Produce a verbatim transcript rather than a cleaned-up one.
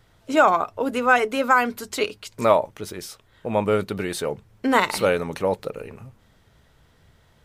Ja, och det, var, det är varmt och tryggt. Ja, precis. Och man behöver inte bry sig om Nej. Sverigedemokrater där inne.